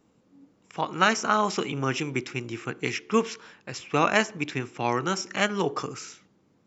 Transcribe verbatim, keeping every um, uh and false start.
fault lines are also emerging between different age groups as well as between foreigners and locals